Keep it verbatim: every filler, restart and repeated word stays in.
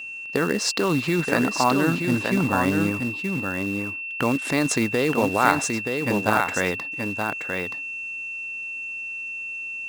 There is still youth and honor and humor in you. And humor in you. Don't fancy they will last in that trade. In that trade.